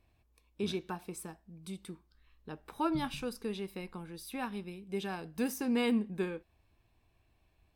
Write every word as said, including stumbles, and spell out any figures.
Et ouais. j'ai pas fait ça du tout. La première chose que j'ai fait quand je suis arrivée, déjà deux semaines de